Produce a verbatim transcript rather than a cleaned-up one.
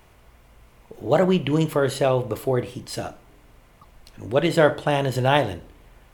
What are we doing for ourselves before it heats up? And what is our plan as an island